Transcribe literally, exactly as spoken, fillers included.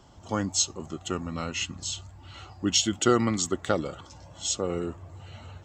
points of the terminations, which determines the color. So